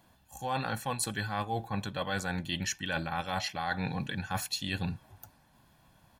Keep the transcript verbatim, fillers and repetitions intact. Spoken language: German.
Juan Alfonso de Haro konnte dabei seinen Gegenspieler Lara schlagen und inhaftieren.